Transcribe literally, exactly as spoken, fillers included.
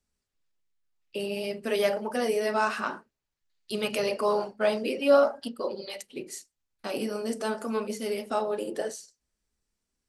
Eh, pero ya como que le di de baja y me quedé con Prime Video y con Netflix. Ahí es donde están como mis series favoritas.